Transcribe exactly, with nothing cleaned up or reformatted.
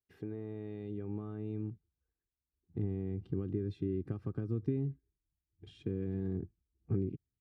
לפני יומיים קיבלתי איזושהי קפה כזאתי, שאני